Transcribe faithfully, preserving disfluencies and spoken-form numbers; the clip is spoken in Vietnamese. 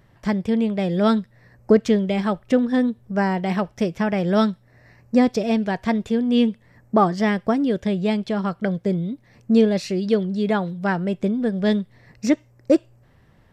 Thanh thiếu niên Đài Loan của trường Đại học Trung Hưng và Đại học Thể thao Đài Loan. Do trẻ em và thanh thiếu niên bỏ ra quá nhiều thời gian cho hoạt động tỉnh như là sử dụng di động và máy tính vân vân, rất ít